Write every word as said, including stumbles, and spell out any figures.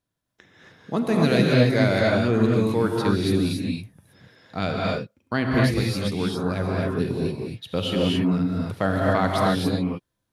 One thing that I think uh, I'm really looking forward to is the uh, uh, Ryan Pace likes to use the word collaboratively, especially when uh, the Firing Fox thing